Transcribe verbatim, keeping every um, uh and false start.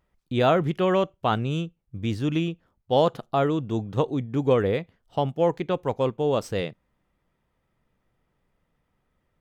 ইয়াৰ ভিতৰত পানী, বিজুলী, পথ আৰু দুগ্ধ উদ্যোগৰে সম্পৰ্কিত প্ৰকল্পও আছে।